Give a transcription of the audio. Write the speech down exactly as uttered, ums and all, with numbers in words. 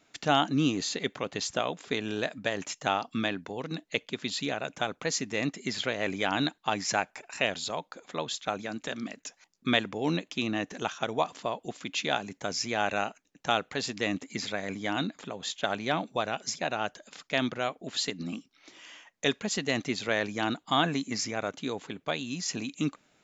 ta' nies ipprotestaw fil-belt ta' Melbourne hekk kif iż-żjara tal-President Iżraeljan Isaac Herzog fl-Awstralja ntemmet. Melbourne kienet l-aħħar waqfa uffiċjali taż-żjara tal-President Iżraeljan fl-Awstralja wara żjarat f'Canberra u f'Sydney. Il-President Iżraeljan qal li ż-żjara tiegħu fil-pajjiż li